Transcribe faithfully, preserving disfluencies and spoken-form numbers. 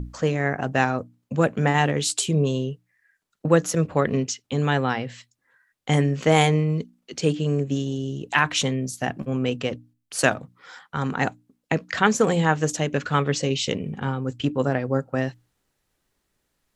clear about what matters to me, what's important in my life, and then taking the actions that will make it so. Um, I, I constantly have this type of conversation um, with people that I work with.